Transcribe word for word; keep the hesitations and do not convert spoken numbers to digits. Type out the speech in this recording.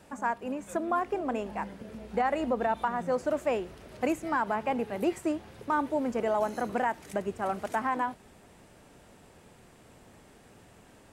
saat ini semakin meningkat. Dari beberapa hasil survei, Risma bahkan diprediksi mampu menjadi lawan terberat bagi calon petahana